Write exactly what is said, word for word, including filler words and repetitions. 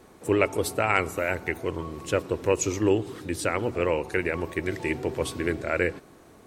con la costanza e anche con un certo approccio slow, diciamo, però crediamo che nel tempo possa diventare